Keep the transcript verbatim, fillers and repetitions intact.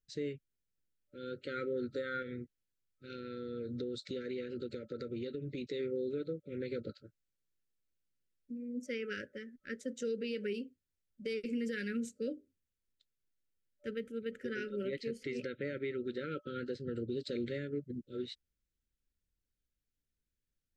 से अ, क्या बोलते हैं, अ, दोस्त यारी ऐसे तो क्या पता भैया, तुम पीते भी होगे तो हमें क्या पता। हम्म, सही बात है। अच्छा जो भी है भाई, देखने जाना है उसको। तबीयत वबीयत अभी खराब तो हो भैया रखी है छत्तीस उसकी। दफे, अभी रुक जा, पाँच दस मिनट रुक जा, चल रहे हैं अभी अभी।